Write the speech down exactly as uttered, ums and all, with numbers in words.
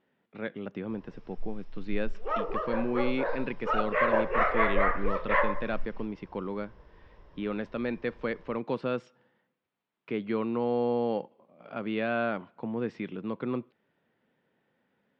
Relativamente hace poco, estos días, y que fue muy enriquecedor para mí porque lo, lo traté en terapia con mi psicóloga y honestamente fue, fueron cosas que yo no había, ¿cómo decirles? No que no